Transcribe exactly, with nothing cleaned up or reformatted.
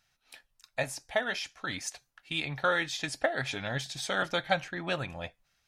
As parish priest, he encouraged his parishioners to serve their country willingly.